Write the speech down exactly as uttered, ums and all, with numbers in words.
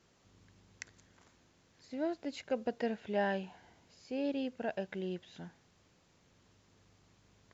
звездочка баттерфляй серии про эклипсу